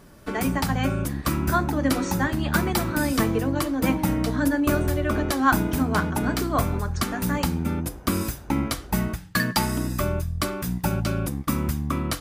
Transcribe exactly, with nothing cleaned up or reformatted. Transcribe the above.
下り坂です。関東でも次第に雨の範囲が広がるので、お花見をされる方は今日は雨具をお持ちください。